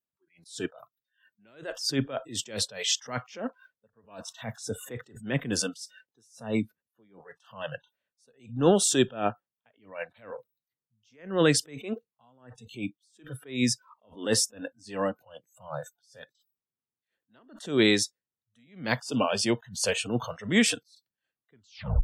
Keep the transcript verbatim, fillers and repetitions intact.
within super. Know that super is just a structure that provides tax-effective mechanisms to save for your retirement. So ignore super at your own peril. Generally speaking, I like to keep super fees of less than zero point five percent. Number two is, do you maximize your concessional contributions?